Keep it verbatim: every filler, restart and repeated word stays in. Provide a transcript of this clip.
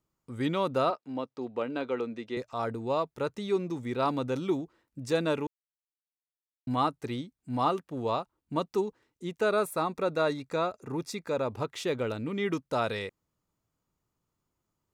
ವಿನೋದ ಮತ್ತು ಬಣ್ಣಗಳೊಂದಿಗೆ ಆಡುವ ಪ್ರತಿಯೊಂದು ವಿರಾಮದಲ್ಲೂ ಜನರು ಮಾತ್ರಿ, ಮಾಲ್ಪುವಾ ಮತ್ತು ಇತರ ಸಾಂಪ್ರದಾಯಿಕ ರುಚಿಕರ ಭಕ್ಷ್ಯಗಳನ್ನು ನೀಡುತ್ತಾರೆ.